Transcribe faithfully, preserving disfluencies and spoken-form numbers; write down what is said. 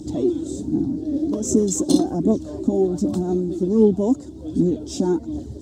This is a book called um, The Rule Book, which uh,